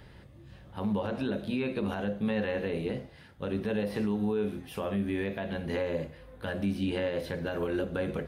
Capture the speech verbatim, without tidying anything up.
हम बहुत लकी है कि भारत में रह रहे हैं और इधर ऐसे लोग हुए, स्वामी विवेकानंद है, गांधी जी है, सरदार वल्लभ भाई पटेल